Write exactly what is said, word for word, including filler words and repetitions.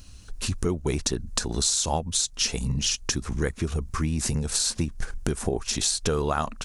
Keeper waited till the sobs changed to the regular breathing of sleep before she stole out